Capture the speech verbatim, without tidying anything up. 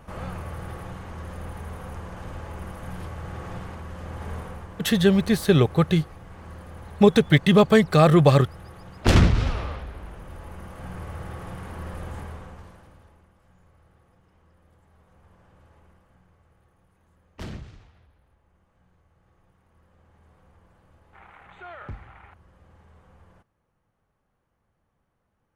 ଯେମିତି ସେ ଲୋକଟି ମୋତେ ପିଟିବା ପାଇଁ କାରରୁ ବାହାରୁ